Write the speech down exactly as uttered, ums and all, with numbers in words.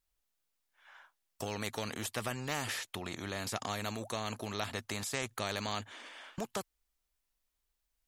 Kolmikon ystävä Nash tuli yleensä aina mukaan, kun lähdettiin seikkailemaan, mutta